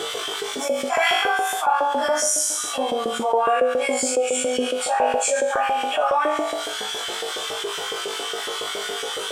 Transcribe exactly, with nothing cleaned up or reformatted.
The kind of fungus involved is usually termites.